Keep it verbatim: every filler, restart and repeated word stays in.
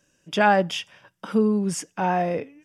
judge whose uh,